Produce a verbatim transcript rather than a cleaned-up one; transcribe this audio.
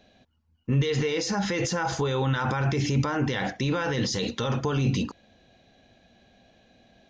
Desde esa fecha fue una participante activa del sector político.